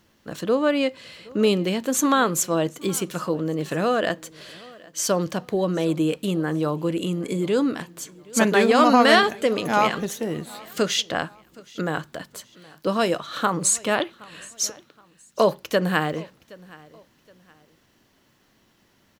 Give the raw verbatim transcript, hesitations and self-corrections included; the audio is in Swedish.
Nej, för då var det ju myndigheten som har ansvaret i situationen i förhöret som tar på mig det innan jag går in i rummet. Så men när jag möter väl... min klient ja, första mötet, då har jag handskar och den här